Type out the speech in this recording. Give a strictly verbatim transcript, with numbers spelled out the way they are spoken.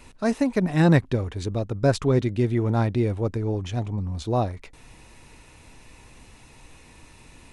I think an anecdote is about the best way to give you an idea of what the old gentleman was like.